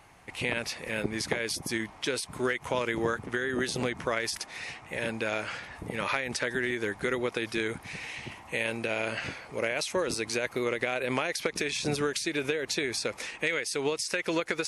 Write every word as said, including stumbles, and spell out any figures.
I can't, and these guys do just great quality work, very reasonably priced, and uh, you know, high integrity. They're good at what they do, and uh, what I asked for is exactly what I got, and my expectations were exceeded there too. So anyway, so let's take a look at this.